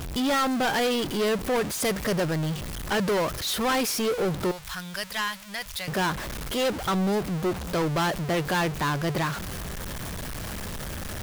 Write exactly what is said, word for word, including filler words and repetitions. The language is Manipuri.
ꯏꯌꯥꯝꯕ ꯑꯩ ꯑꯦꯌꯔꯄꯣꯔꯠ ꯆꯠꯀꯗꯕꯅꯤ ꯑꯗꯣ ꯁ꯭ꯋꯥꯏꯁꯤ ꯑꯣꯛꯇꯣ ꯐꯪꯒꯗ꯭ꯔꯥ ꯅꯠꯇ꯭ꯔꯒ ꯀꯦꯕ ꯑꯃꯨꯛ ꯕꯨꯛ ꯇꯧꯕ ꯗꯔꯀꯥꯔ ꯇꯥꯒꯗ꯭ꯔꯥ